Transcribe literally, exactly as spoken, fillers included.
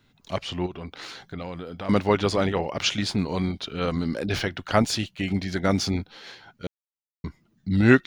Absolut und genau, d damit wollte ich das eigentlich auch abschließen und, ähm, im Endeffekt, du kannst dich gegen diese ganzen, äh,